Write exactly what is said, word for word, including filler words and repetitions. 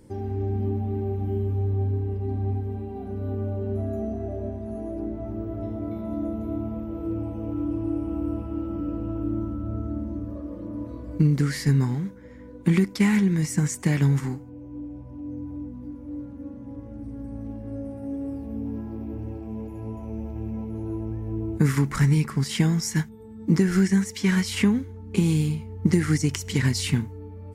Doucement, le calme s'installe en vous. Vous prenez conscience de vos inspirations et de vos expirations.